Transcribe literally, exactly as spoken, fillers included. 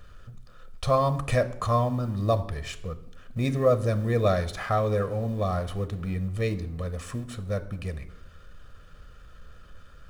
Tom kept calm and lumpish, but neither of them realized how their own lives were to be invaded by the fruits of that beginning.